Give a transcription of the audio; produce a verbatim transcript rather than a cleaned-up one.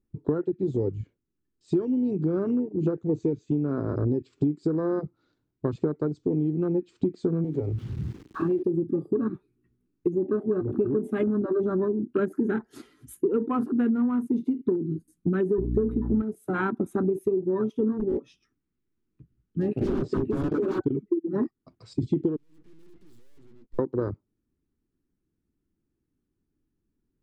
o quarto episódio. Se eu não me engano, já que você assina a Netflix, ela... acho que ela tá disponível na Netflix, se eu não me engano. Ah, então eu vou procurar. Eu vou procurar, porque quando sair uma nova eu já vou pesquisar. Eu posso até não assistir todas, mas eu tenho que começar para saber se eu gosto ou não gosto. Né? Que eu assim, tenho que esperar pelo, tudo, né? Assistir pelo menos para